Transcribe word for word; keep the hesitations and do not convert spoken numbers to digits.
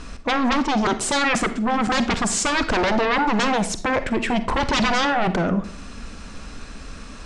Already it seems that we've made but a circle and are on the very spot which we quitted an hour ago.